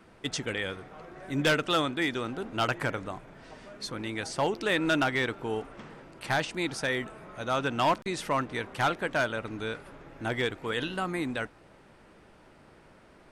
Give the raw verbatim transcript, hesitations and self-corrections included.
பேச்சு கிடையாது. இந்த இடத்துல வந்து இது வந்து நடக்கிறது தான். ஸோ நீங்கள் சவுத்தில் என்ன நகை இருக்கோ, காஷ்மீர் சைடு, அதாவது நார்த் ஈஸ்ட் ஃப்ரான்டியர், கால்கட்டாவிலேருந்து நகை இருக்கோ, எல்லாமே இந்த